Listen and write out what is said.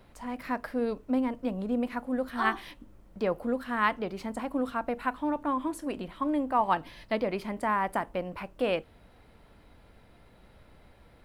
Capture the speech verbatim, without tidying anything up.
ใช่ค่ะคือไม่งั้นอย่างนี้ดีไหมคะคุณลูกค้าเดี๋ยวคุณลูกค้าเดี๋ยวดิฉันจะให้คุณลูกค้าไปพักห้องรับรองห้องสวีทอีกห้องนึงก่อนแล้วเดี๋ยวดิฉันจะจัดเป็นแพ็กเกจ